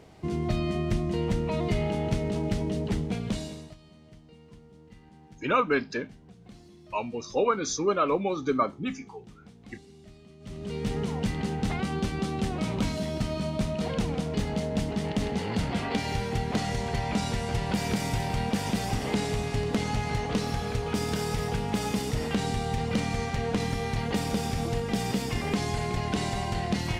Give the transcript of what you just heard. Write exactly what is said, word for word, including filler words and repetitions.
Finalmente, ambos jóvenes suben a lomos de Magnífico.